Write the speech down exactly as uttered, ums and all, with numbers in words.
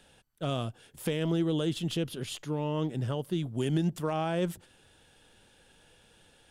Uh, family relationships are strong and healthy. Women thrive.